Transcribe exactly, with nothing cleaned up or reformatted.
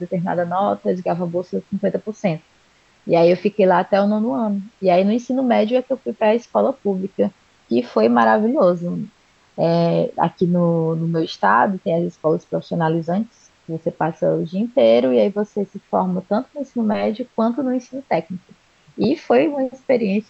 determinada nota, eles ganhavam bolsa cinquenta por cento. E aí eu fiquei lá até o nono ano. E aí no ensino médio é que eu fui para a escola pública, que foi maravilhoso. É, aqui no, no meu estado tem as escolas profissionalizantes, que você passa o dia inteiro e aí você se forma tanto no ensino médio quanto no ensino técnico. E foi uma experiência